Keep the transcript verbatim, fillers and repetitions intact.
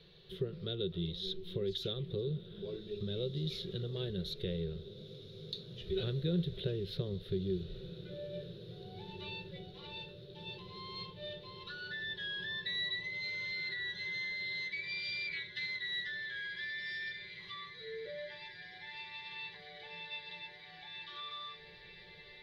different melodies, for example, melodies in a minor scale. I'm going to play a song for you.